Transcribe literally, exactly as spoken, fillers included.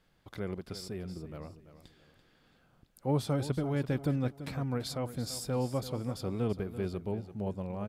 Look a little bit to see under the mirror. Also, it's a bit weird they've done the camera itself in silver, so I think that's a little bit visible, more than I like.